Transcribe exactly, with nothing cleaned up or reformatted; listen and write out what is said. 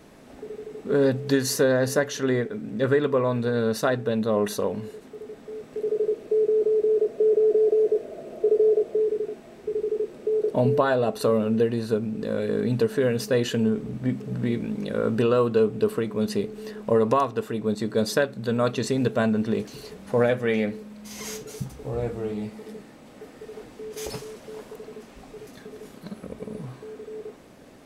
Uh, this uh, is actually available on the sideband also. On pile-ups, or there is an uh, interference station be, be, uh, below the, the frequency or above the frequency. You can set the notches independently for every for every